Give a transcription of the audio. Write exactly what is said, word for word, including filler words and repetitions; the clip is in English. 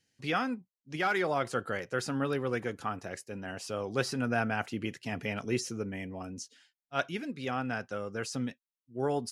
beyond the audio logs are great. There's some really, really good context in there. So listen to them after you beat the campaign, at least to the main ones. Uh, even beyond that, though, there's some worlds